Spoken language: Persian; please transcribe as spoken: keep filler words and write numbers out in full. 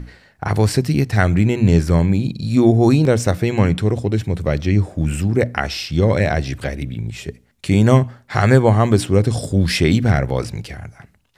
اواسط یه تمرین نظامی یوهویی در صفحه مانیتور خودش متوجه حضور اشیاء عجیب غریبی میشه که اینا همه با هم به صورت خوشه‌ای پرواز میکردن.